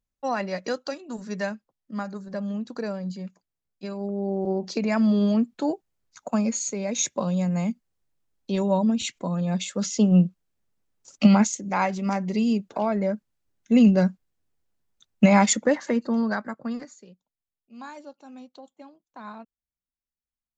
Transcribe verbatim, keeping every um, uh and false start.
Olha, eu tô em dúvida, uma dúvida muito grande. Eu queria muito conhecer a Espanha, né? Eu amo a Espanha, acho assim, uma cidade, Madrid, olha, linda, né? Acho perfeito um lugar para conhecer. Mas eu também tô tentada.